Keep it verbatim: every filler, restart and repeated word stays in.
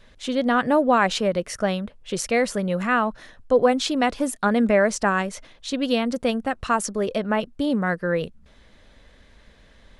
She did not know why she had exclaimed, she scarcely knew how, but when she met his unembarrassed eyes, she began to think that possibly it might be Marguerite.